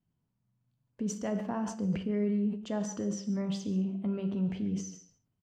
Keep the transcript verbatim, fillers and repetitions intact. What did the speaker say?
Be steadfast in purity, justice, mercy, and making peace.